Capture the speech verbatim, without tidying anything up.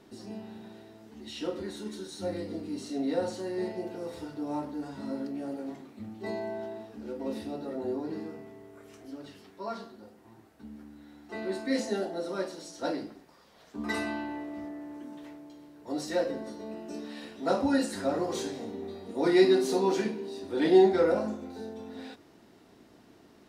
Еще присутствуют советники, семья советников Эдуарда Армянова, Любовь Федоровна и Оля, дочь. Положи туда. То есть песня называется «Советник». Он сядет на поезд хороший, уедет служить в Ленинград.